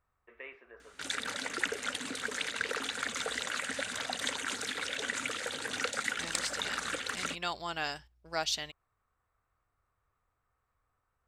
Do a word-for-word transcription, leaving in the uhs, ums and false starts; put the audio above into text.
Invasiveness of I understand. And you don't want to rush any.